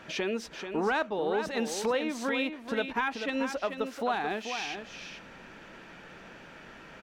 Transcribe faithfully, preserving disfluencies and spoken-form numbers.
rebels in slavery to the passions of the flesh,